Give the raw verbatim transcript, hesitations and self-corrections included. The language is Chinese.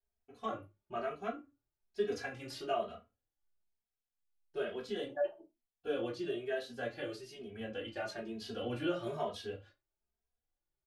宽马当宽这个餐厅吃到的。对，我记得应该，对，我记得应该是在 K L C C 里面的一家餐厅吃的，我觉得很好吃。